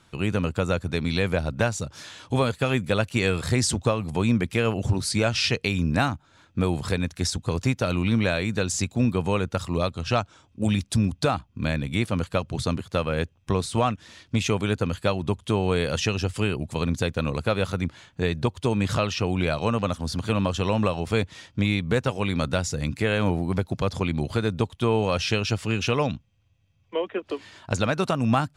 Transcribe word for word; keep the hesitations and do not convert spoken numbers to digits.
יוריד המרכז האקדמי לב והדסה, ובמחקר התגלה כי ערכי סוכר גבוהים בקרב אוכלוסייה שאינה מאובחנת כסוכרתית העלולים להעיד על סיכון גבוה לתחלואה קשה ולתמותה מהנגיף. המחקר פורסם בכתב העת פלוס וואן. מי שהוביל את המחקר הוא דוקטור אשר שפריר, הוא כבר נמצא איתנו על הקו יחד עם דוקטור מיכל שאולי אהרונוב. אנחנו שמחים לומר שלום לרופא מבית החולים הדסה עין כרם ובקופת חולים מאוחדת, דוקטור אשר שפריר, שלום. בוקר טוב. אז למד אותנו מה